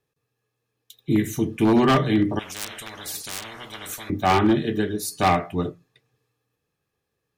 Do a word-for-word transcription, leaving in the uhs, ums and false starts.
In futuro è in progetto un restauro delle fontane e delle statue.